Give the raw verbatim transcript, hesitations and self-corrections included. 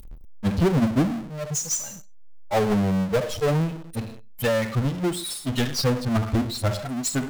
Men det er jo nu, er det så sandt. Og jeg troede, at da Cornelius igen sagde til mig, det er første gang,